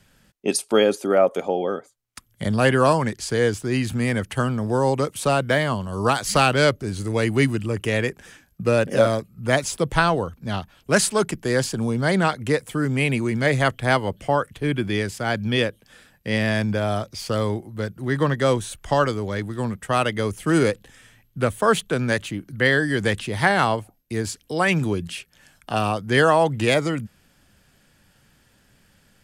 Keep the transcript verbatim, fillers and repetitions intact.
it spreads throughout the whole earth. And later on, it says these men have turned the world upside down, or right side up is the way we would look at it. But yeah. uh, that's the power. Now, let's look at this, and we may not get through many. We may have to have a part two to this, I admit. And uh, so, but we're going to go part of the way. We're going to try to go through it. The first one that you, barrier that you have is language. Uh, they're all gathered.